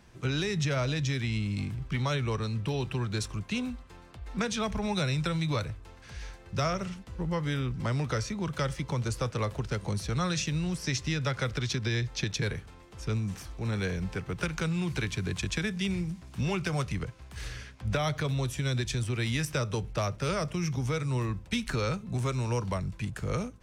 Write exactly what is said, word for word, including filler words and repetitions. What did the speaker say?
legea alegerii primarilor în două tururi de scrutin merge la promulgare, intră în vigoare. Dar, probabil, mai mult ca sigur, că ar fi contestată la Curtea Constituțională și nu se știe dacă ar trece de C C R. Sunt unele interpretări că nu trece de C C R din multe motive. Dacă moțiunea de cenzură este adoptată, atunci guvernul pică, guvernul Orban pică,